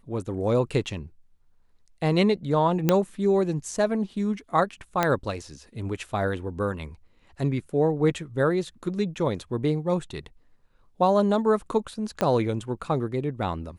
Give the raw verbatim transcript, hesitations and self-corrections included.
was the royal kitchen, and in it yawned no fewer than seven huge arched fireplaces in which fires were burning, and before which various goodly joints were being roasted, while a number of cooks and scullions were congregated round them.